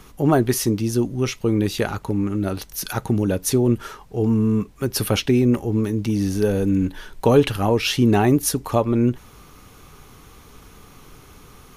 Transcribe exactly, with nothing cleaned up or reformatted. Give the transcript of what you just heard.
um ein bisschen diese ursprüngliche Akkumulation um zu verstehen, um in diesen Goldrausch hineinzukommen.